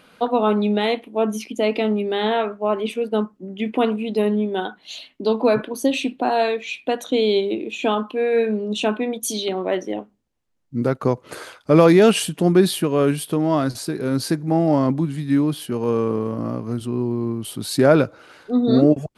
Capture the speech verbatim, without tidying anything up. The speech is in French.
voir un humain et pouvoir discuter avec un humain, voir les choses d'un- du point de vue d'un humain. Donc ouais, pour ça, je suis pas, je suis pas très, je suis un peu, je suis un peu mitigée, on va dire. D'accord. Alors hier, je suis tombé sur euh, justement un, sé- un segment, un bout de vidéo sur euh, un réseau social où Mhm. on